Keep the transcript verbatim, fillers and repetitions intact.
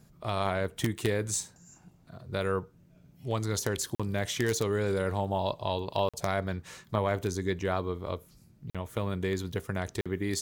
Uh, I have two kids uh, that are, one's going to start school next year, so really they're at home all, all, all the time. And my wife does a good job of, of, you know, filling in days with different activities.